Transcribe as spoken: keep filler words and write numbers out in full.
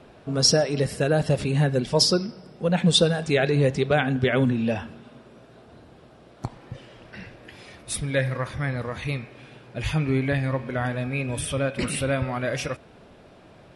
المسائل الثلاثة في هذا الفصل، ونحن سنأتي عليها تباعا بعون الله. بسم الله الرحمن الرحيم. الحمد لله رب العالمين، والصلاة والسلام على أشرف